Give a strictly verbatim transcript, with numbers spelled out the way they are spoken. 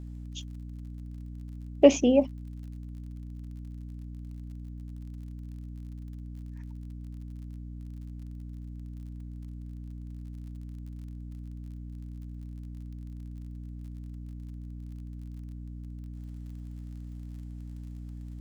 Pues sigue.